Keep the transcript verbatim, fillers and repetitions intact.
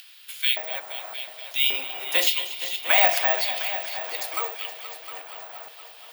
The additional mass has its movement.